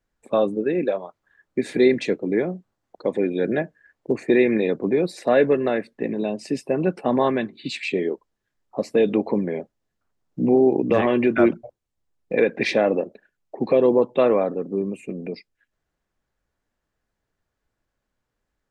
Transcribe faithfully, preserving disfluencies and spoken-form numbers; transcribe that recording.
Fazla değil ama bir frame çakılıyor kafa üzerine. Bu frame ile yapılıyor. CyberKnife denilen sistemde tamamen hiçbir şey yok. Hastaya dokunmuyor. Bu daha Direkt önce duy dışarıdan. evet, dışarıdan. KUKA robotlar vardır, duymuşsundur.